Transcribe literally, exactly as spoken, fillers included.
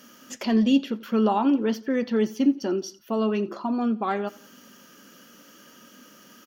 This can lead to prolonged respiratory symptoms following common viral